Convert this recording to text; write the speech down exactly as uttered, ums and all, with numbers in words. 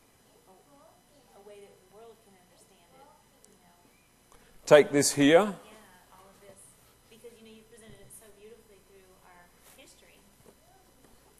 a, a way that the world can understand it. You know. Take this here. Yeah, all of this. Because, you know, you presented it so beautifully through our history.